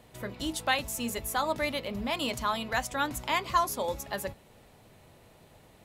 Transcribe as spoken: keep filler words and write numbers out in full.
From each bite sees it celebrated in many Italian restaurants and households as a